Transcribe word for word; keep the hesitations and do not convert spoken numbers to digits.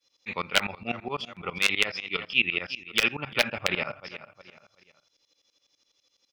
encontramos musgos, bromelias y orquídeas, y algunas plantas variadas.